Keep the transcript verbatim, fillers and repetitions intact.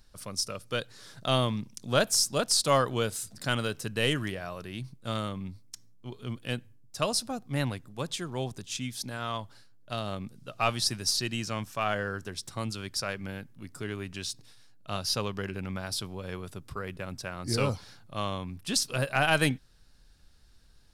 fun stuff. But um, let's let's start with kind of the today reality. Um, and tell us about, man, like, what's your role with the Chiefs now? Um, the, obviously, the city's on fire. There's tons of excitement. We clearly just uh, celebrated in a massive way with a parade downtown. Yeah. So um, just, I, I think